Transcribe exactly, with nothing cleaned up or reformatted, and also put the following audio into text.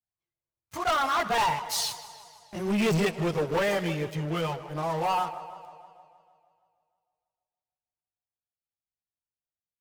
put on our backs, and we get hit with a whammy, if you will, in our life.